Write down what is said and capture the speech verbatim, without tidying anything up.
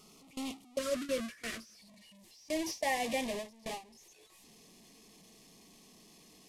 you'll be impressed, since the agenda was